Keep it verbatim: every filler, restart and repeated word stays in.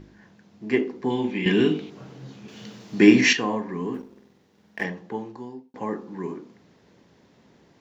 Gek Poh Ville, Bayshore Road, and Punggol Port Road.